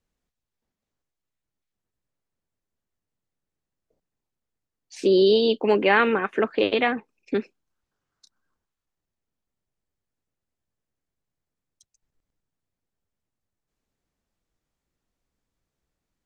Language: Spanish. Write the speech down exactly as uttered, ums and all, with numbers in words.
Sí, como que da más flojera.